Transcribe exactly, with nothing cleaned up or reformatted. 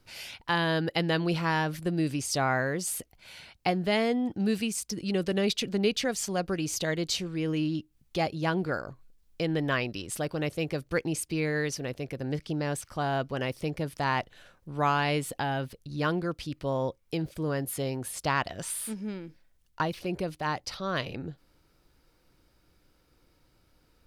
Um, and then we have the movie stars. And then movies, you know, the nature, the nature of celebrity started to really get younger in the nineties. Like when I think of Britney Spears, when I think of the Mickey Mouse Club, when I think of that rise of younger people influencing status, mm-hmm. I think of that time